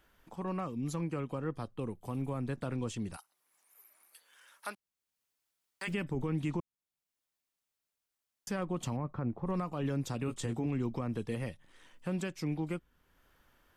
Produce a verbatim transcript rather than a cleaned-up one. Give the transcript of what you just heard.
코로나 음성 결과를 받도록 권고한 데 따른 것입니다. 한 세계보건기구 세하고 정확한 코로나 관련 자료 제공을 요구한 데 대해 현재 중국의